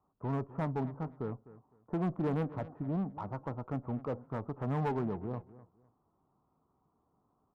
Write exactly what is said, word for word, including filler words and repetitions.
도너츠 한 봉지 샀어요. 퇴근길에는 좌측인 바삭바삭한 돈가스 사서 저녁 먹으려고요.